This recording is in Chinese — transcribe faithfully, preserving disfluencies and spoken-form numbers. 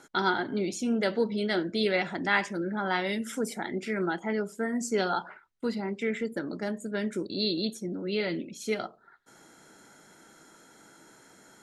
啊、呃，女性的不平等地位很大程度上来源于父权制嘛，他就分析了父权制是怎么跟资本主义一起奴役了女性。